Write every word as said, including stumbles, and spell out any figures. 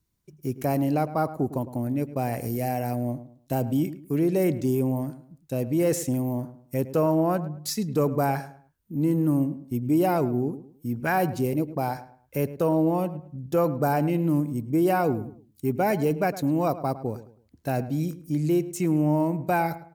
ìkánilápá kò kankan nípa ẹ̀yà ara wọn tàbí orílẹ̀-èdè wọn tàbí ẹ̀sìn wọn. Ẹ̀tọ́ wọn sì dọ́gba nínú ìgbéyàwó ìbáà jẹ́ nípa ẹ̀tọ́ wọn dọ́gba nínú ìgbéyàwó ìbáà jẹ́ ìgbà tí wọ́n wà papọ̀ tàbí ilé tí wọ́n bá